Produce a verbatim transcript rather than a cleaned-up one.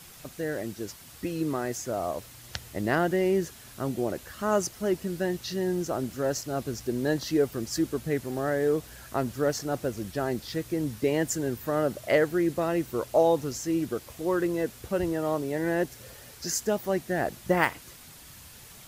up there and just be myself. And nowadays, I'm going to cosplay conventions, I'm dressing up as Dementia from Super Paper Mario, I'm dressing up as a giant chicken, dancing in front of everybody for all to see, recording it, putting it on the internet, just stuff like that. That